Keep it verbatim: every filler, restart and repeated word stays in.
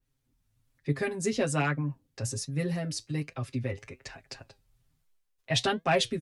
Wir können sicher sagen, dass es Wilhelms Blick auf die Welt geprägt hat. Er stand beispielsweise